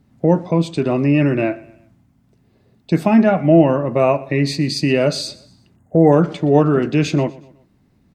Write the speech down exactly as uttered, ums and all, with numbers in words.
or posted on the internet. To find out more about A C C S or to order additional